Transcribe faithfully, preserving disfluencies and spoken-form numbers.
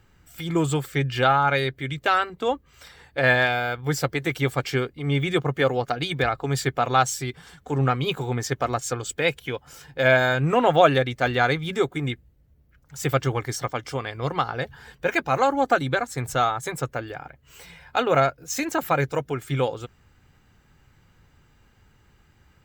filosofeggiare più di tanto. Eh, voi sapete che io faccio i miei video proprio a ruota libera, come se parlassi con un amico, come se parlassi allo specchio. Eh, non ho voglia di tagliare i video, quindi se faccio qualche strafalcione è normale, perché parlo a ruota libera senza, senza tagliare. Allora, senza fare troppo il filosofo,